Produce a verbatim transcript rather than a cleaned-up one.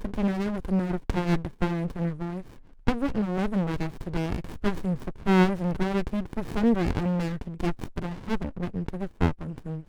together with a note of tired defiance in her voice. I've written eleven letters today, expressing surprise and gratitude for sundry unmerited gifts, but I haven't written to the Thornton's.